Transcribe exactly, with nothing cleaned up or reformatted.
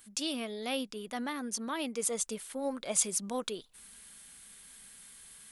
Dear lady, the man's mind is as deformed as his body.